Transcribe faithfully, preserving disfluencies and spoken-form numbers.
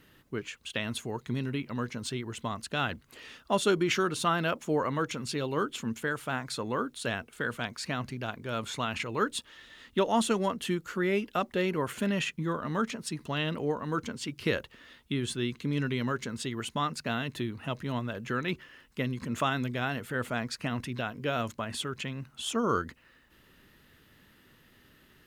which stands for Community Emergency Response Guide. Also, be sure to sign up for emergency alerts from Fairfax Alerts at fairfax county dot gov slash alerts. You'll also want to create, update, or finish your emergency plan or emergency kit. Use the Community Emergency Response Guide to help you on that journey. Again, you can find the guide at fairfax county dot gov by searching S E R G.